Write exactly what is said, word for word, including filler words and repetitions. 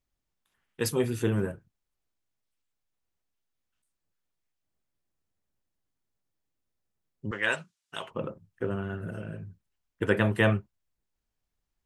اسمه ايه في الفيلم ده؟ بجد؟ طب خلاص كده انا كده كام كام؟